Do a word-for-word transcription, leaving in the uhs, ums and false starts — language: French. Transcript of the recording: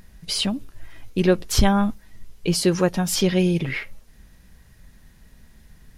Il obtient et se voit ainsi réélu.